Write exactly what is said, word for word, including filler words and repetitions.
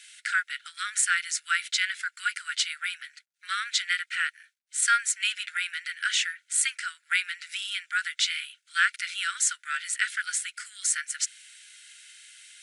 carpet alongside his wife Jennifer Goicoechea Raymond, mom Janetta Patton, sons Navid Raymond and Usher, Cinco Raymond V and brother Jay, lacked that he also brought his effortlessly cool sense of